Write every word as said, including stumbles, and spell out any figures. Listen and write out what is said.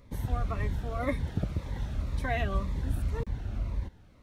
four by four trail.